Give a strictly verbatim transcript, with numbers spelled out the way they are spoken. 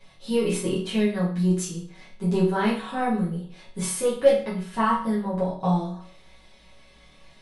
Here is the eternal beauty, the divine harmony, the sacred unfathomable awe.